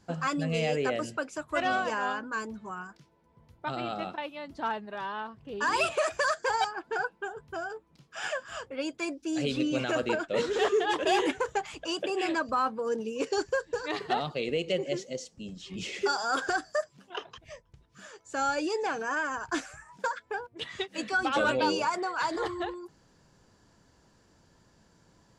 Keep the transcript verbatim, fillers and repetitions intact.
anime. Tapos pag sa Korea, pero, manhwa. Paki-define yung genre. Okay. Ay! Rated P G. Ahimik mo na ako dito. eighteen and above only. Okay, rated S S P G. Oo. So, yun na nga. Ikaw, Joey, anong, anong